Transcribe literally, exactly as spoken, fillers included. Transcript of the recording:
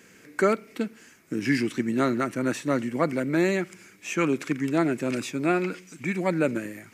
Cotte, juge au tribunal international du droit de la mer, sur le tribunal international du droit de la mer.